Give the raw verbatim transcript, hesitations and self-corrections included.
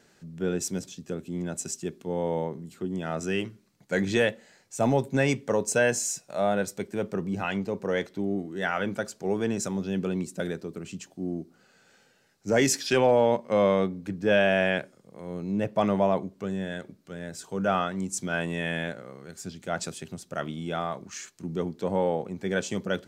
Byli jsme s přítelkyní na cestě po východní Asii. Takže samotný proces, respektive probíhání toho projektu, já vím tak z poloviny, samozřejmě byly místa, kde to trošičku zajiskřilo, kde nepanovala úplně, úplně shoda, nicméně, jak se říká, čas všechno spraví a už v průběhu toho integračního projektu